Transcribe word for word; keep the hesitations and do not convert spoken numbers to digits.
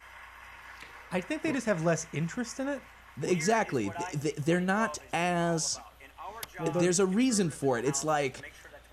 I think they just have less interest in it. Exactly. They're not as... There's a reason for it. It's like...